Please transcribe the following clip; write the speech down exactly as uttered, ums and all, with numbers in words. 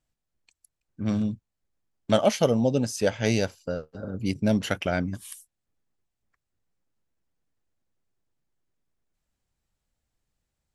مم. من اشهر المدن السياحيه في فيتنام بشكل عام يعني.